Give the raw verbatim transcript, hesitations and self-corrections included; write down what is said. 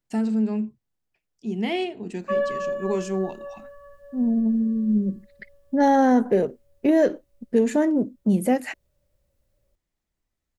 三十分钟以内，我觉得可以接受。如果是我的话，嗯，那比如因为比如说你你在看。